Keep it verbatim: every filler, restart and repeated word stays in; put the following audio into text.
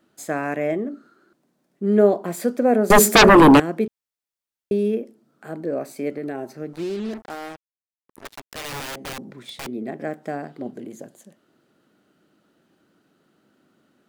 sáren. No a sotva rozestavili nábytky a bylo asi jedenáct hodin a bušení na data, mobilizace.